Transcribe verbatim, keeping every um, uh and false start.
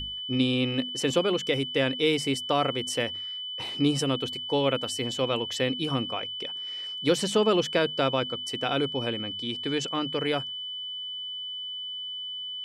niin sen sovelluskehittäjän ei siis tarvitse niin sanotusti koodata siihen sovellukseen ihan kaikkea. Jos se sovellus käyttää vaikka sitä älypuhelimen kiihtyvyysanturia,